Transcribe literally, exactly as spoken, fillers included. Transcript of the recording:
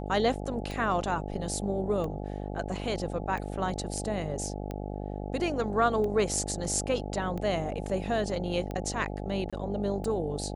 I left them cowed up in a small room at the head of a back flight of stairs, bidding them run all risks and escape down there if they heard any attack made on the mill doors.